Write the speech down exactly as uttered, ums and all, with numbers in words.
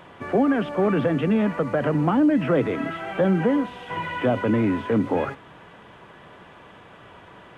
Ford Escort is engineered for better mileage ratings than this Japanese import.